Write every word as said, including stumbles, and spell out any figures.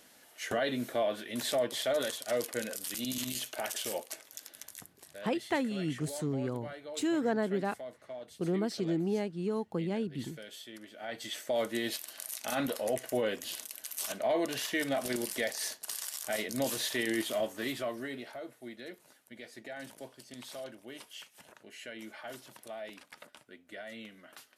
trading cards inside. So let's open these packs up. はいたいぐすうよ中がなびらうるま市の宮城陽子やいびん and upwards, and I would assume that we would get a, another series of these. I really hope we do. We get a games booklet inside which will show you how to play the game.